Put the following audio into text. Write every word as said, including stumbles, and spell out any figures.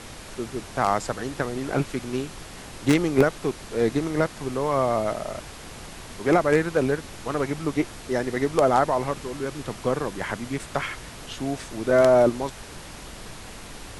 بتاع سبعين تمانين الف جنيه جيمنج لابتوب جيمنج لابتوب اللي هو وبيلعب عليه ريد اليرت، وانا بجيب له جي يعني بجيب له العاب على الهارد، اقول له يا ابني طب جرب يا حبيبي افتح شوف، وده المصدر